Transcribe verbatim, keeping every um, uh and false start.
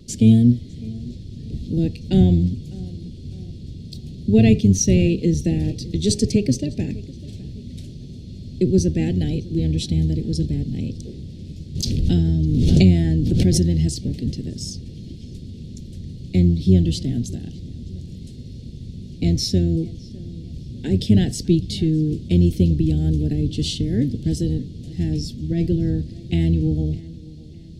Scan. Look, um, what I can say is that, just to take a step back, it was a bad night. We understand that it was a bad night. Um, and the president has spoken to this. And he understands that. And so I cannot speak to anything beyond what I just shared. The president has regular annual